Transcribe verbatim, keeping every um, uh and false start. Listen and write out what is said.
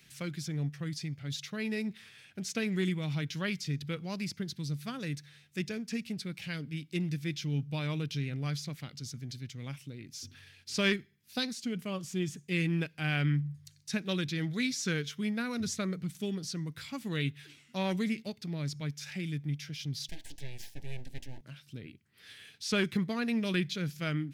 focusing on protein post-training, and staying really well hydrated. But while these principles are valid, they don't take into account the individual biology and lifestyle factors of individual athletes. So thanks to advances in um, technology and research, we now understand that performance and recovery are really optimized by tailored nutrition strategies for the individual athlete. So combining knowledge of um,